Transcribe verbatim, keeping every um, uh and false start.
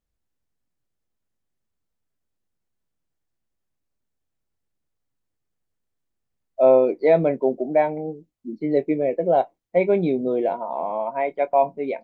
ờ yeah, mình cũng cũng đang định xin lời phim này, tức là thấy có nhiều người là họ hay cho con theo dõi